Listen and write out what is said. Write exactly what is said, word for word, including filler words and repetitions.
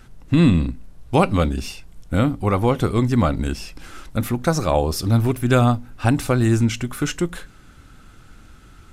hm, wollten wir nicht. Ne? Oder wollte irgendjemand nicht. Dann flog das raus und dann wurde wieder handverlesen Stück für Stück